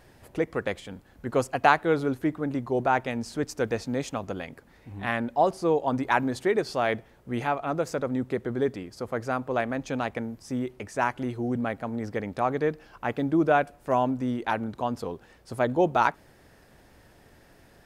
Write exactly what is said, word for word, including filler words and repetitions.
click protection, because attackers will frequently go back and switch the destination of the link. Mm-hmm. And also on the administrative side, we have another set of new capabilities. So for example, I mentioned I can see exactly who in my company is getting targeted. I can do that from the admin console. So if I go back,